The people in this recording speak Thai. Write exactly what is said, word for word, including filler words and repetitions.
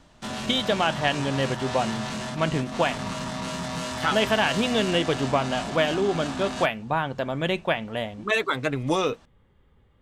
ที่จะมาแทนเงินในปัจจุบันมันถึงแกว่งในขณะที่เงินในปัจจุบันอะ value มันก็แกว่งบ้างแต่มันไม่ได้แกว่งแรงไม่ได้แกว่งกันถึงเวอร์